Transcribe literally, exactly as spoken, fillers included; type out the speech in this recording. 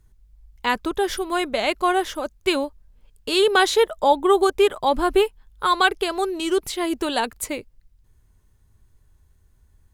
এতটা সময় ব্যয় করা সত্ত্বেও এই মাসের অগ্রগতির অভাবে আমার কেমন নিরুৎসাহিত লাগছে।